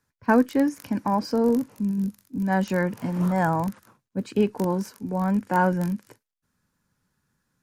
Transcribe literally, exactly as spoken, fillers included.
Pouches can also be measured in mil, which equals one thousandth.